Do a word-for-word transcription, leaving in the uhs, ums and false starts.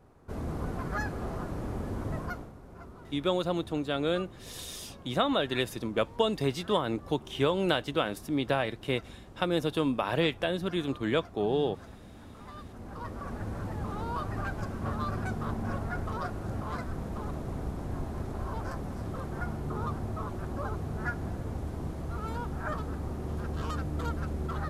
유병호 사무총장은 이상한 말들을 했어요. 좀 몇 번 되지도 않고 기억나지도 않습니다. 이렇게 하면서 좀 말을 딴소리로 좀 돌렸고,